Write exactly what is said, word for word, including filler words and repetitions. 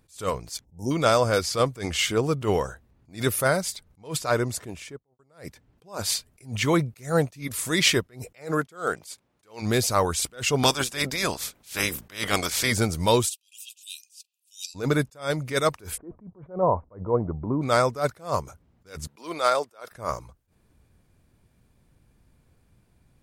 Stones. Blue Nile has something she'll adore. Need it fast? Most items can ship overnight. Plus, enjoy guaranteed free shipping and returns. Don't miss our special Mother's Day deals. Save big on the season's most limited time. Get up to fifty percent off by going to Blue Nile dot com. That's Blue Nile dot com.